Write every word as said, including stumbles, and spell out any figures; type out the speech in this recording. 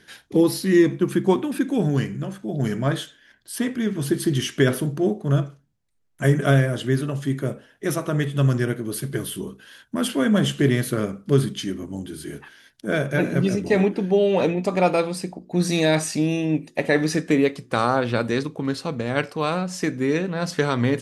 Ou se tu ficou, não ficou ruim, não ficou ruim, mas sempre você se dispersa um pouco, né? Aí, aí, às vezes não fica exatamente da maneira que você pensou. Mas foi uma experiência positiva, vamos dizer. É, é, é- é Dizem que é bom. muito bom, é muito agradável você co- cozinhar assim. É que aí você teria que estar já desde o começo aberto a ceder, né, as ferramentas.